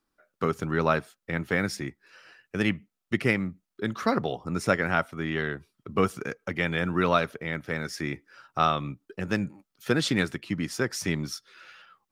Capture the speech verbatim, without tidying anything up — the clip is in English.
both in real life and fantasy. And then he became incredible in the second half of the year, both again in real life and fantasy. Um, and then finishing as the Q B six seems